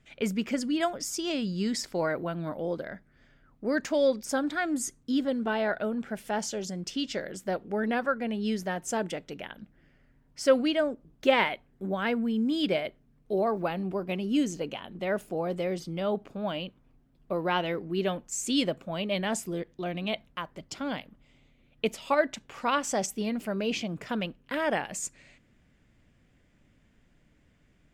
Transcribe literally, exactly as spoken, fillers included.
is because we don't see a use for it when we're older. We're told sometimes even by our own professors and teachers that we're never going to use that subject again. So we don't get why we need it or when we're going to use it again. Therefore, there's no point, or rather, we don't see the point in us le- learning it at the time. It's hard to process the information coming at us